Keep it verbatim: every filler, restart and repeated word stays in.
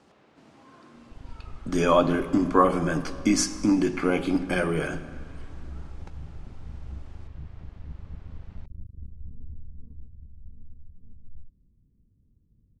The other improvement is in the trekking area.